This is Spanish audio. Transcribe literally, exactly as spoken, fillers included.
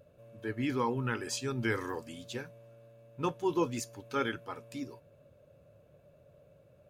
Debido a una lesión de rodilla, no pudo disputar el partido.